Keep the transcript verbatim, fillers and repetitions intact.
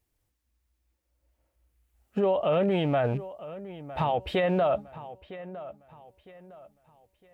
若儿女们跑偏了，跑偏了，跑偏了。